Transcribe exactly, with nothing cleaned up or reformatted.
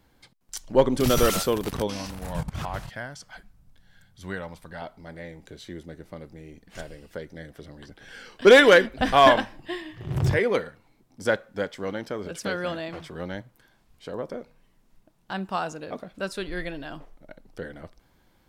Welcome to another episode of the Colion Noir podcast. I, it was weird. I almost forgot my name because she was making fun of me having a fake name for some reason. But anyway, um, Taylor. Is that that's your real name, Taylor? That's my real name. name. That's your real name? Sure about that? I'm positive. Okay. That's what you're going to know. Right, fair enough.